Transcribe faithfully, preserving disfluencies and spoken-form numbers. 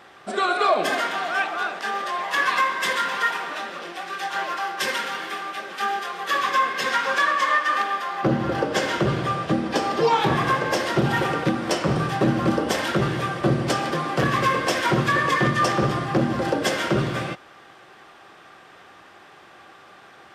Let's go, let's go!